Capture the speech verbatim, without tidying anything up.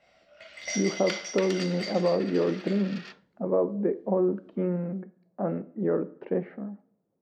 You have told me about your dream, about the old king and your treasure.